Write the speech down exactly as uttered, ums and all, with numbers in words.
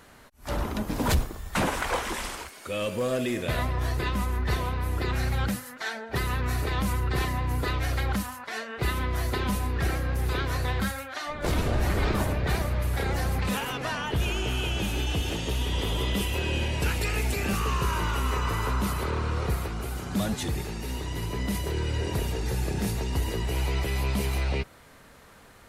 కబాలిరా మంచిది.